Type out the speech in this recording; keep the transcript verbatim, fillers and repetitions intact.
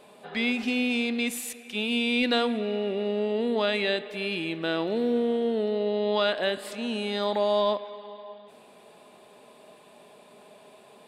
به مسكينا ويتيما وأسيرا